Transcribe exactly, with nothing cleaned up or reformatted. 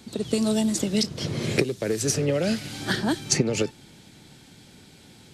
Pero tengo ganas de verte. ¿Qué le parece, señora? Ajá. Si nos retiramos.